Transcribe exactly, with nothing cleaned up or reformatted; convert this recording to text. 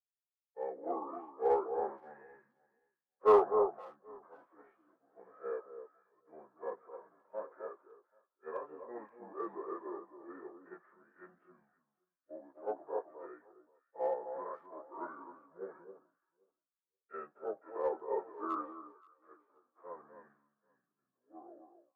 uh, worries are going to be paramount to the conversation that we're going to have during God's time in this podcast. And I just wanted to, as a, as a way of entry into what we talk about today, uh, when I spoke earlier this morning, and talked about uh, the various types of economies in the world,